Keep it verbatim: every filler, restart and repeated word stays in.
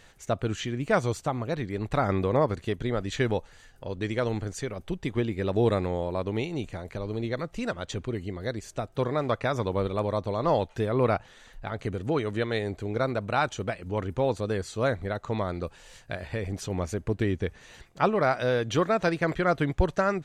sta per uscire di casa o sta magari rientrando, no? Perché prima dicevo, ho dedicato un pensiero a tutti quelli che lavorano la domenica, anche la domenica mattina, ma c'è pure chi magari sta tornando a casa dopo aver lavorato la notte. Allora anche per voi ovviamente un grande abbraccio, beh, buon riposo adesso, eh, mi raccomando, eh, eh, insomma, se potete. Allora, eh, giornata di campionato importante